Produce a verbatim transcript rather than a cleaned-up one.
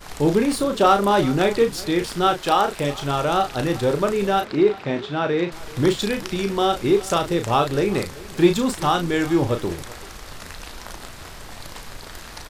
ઓગણીસો ચારમાં યુનાઇટેડ સ્ટેટ્સના ચાર ખેંચનારા અને જર્મનીના એક ખેંચનારે મિશ્રિત ટીમમાં એક સાથે ભાગ લઈને ત્રીજું સ્થાન મેળવ્યું હતું.